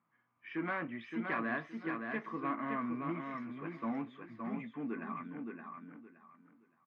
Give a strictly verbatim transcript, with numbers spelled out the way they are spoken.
Chemin du Sicardas, quatre-vingt-un mille six cent soixante, Bout du Pont de Larn.